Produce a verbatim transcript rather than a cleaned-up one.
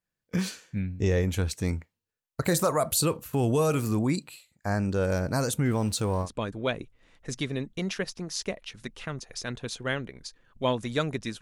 mm. Yeah, interesting. Okay, so that wraps it up for Word of the Week. And uh, now let's move on to our... By the way, has given an interesting sketch of the Countess and her surroundings, while the younger Dis...